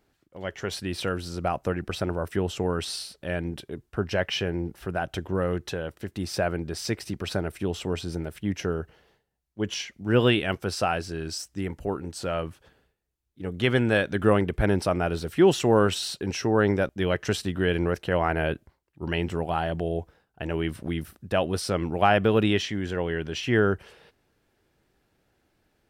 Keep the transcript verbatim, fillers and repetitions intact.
electricity serves as about thirty percent of our fuel source, and projection for that to grow to fifty-seven to sixty percent of fuel sources in the future, which really emphasizes the importance of, you know, given the, the growing dependence on that as a fuel source, ensuring that the electricity grid in North Carolina remains reliable. I know we've we've dealt with some reliability issues earlier this year.